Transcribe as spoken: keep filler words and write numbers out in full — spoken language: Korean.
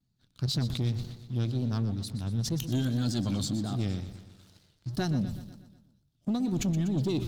같이 함께 이야기 나눠보겠습니다. 안녕하세요. 네, 안녕하세요. 반갑습니다. 예. 일단 호남기 보충 중에는 이게